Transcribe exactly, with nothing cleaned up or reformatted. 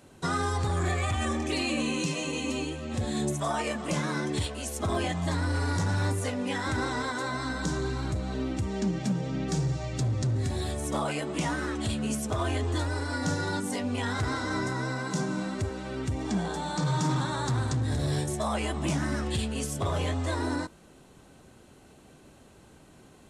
Своя бряг и своята земя. Своя бряг и своята земя. Своя бряг и своята